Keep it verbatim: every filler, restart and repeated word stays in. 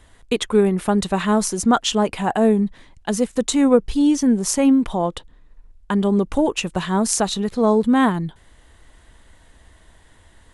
It grew in front of a house as much like her own as if the two were peas in the same pod, and on the porch of the house sat a little old man.